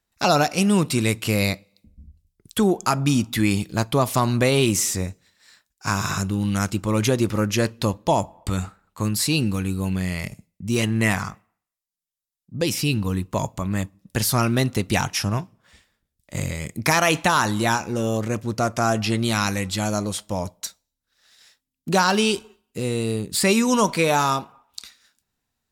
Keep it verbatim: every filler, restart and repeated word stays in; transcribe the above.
Allora è inutile che tu abitui la tua fanbase ad una tipologia di progetto pop con singoli come D N A. Bei singoli pop, a me personalmente piacciono. Eh, Cara Italia l'ho reputata geniale già dallo spot. Gali, eh, sei uno che ha